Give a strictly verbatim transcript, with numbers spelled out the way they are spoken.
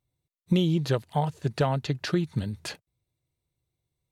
Need of orthodontic treatment.